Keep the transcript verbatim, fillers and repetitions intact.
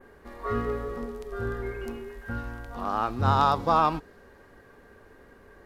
Она вам